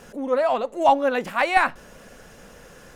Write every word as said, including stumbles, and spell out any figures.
กูโดนได้ออกแล้วกูเอาเงินอะไรใช้อะ